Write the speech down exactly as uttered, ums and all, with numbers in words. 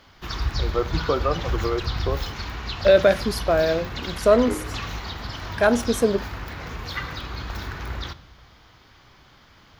Bei Fußball dann? Oder bei welchem Sport? Äh, bei Fußball. Und sonst ganz bisschen